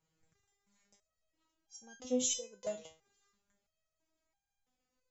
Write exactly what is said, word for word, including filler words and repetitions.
смотрящая вдаль